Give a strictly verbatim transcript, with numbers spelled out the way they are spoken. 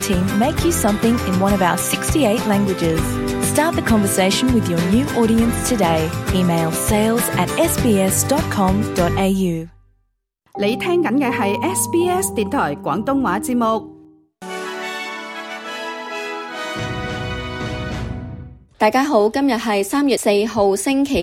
team make you something in one of our sixty-eight languages. Start the conversation with your new audience today. Email sales at s b s dot com dot a u。 你聽緊嘅係 S B S 電台廣東話節目。大家好，今日係三月四號星期